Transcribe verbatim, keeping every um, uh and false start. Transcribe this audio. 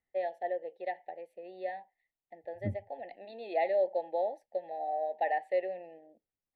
eh, o sea, lo que quieras para ese día. Entonces es como un mini diálogo con vos, como para hacer un,